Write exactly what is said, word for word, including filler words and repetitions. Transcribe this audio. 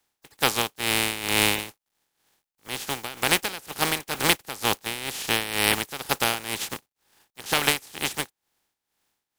כזאת, מישהו, בנית לעצמך מין תדמית כזאת, איש, מצד אחד אתה נחשב לאיש